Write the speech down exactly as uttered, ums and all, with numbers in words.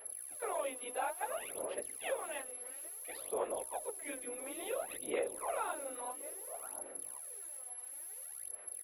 Noi ti daranno in concessione, che sono poco più di un milione di euro l'anno.